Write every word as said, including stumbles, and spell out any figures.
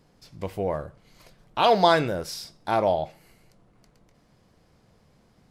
before. I don't mind this at all.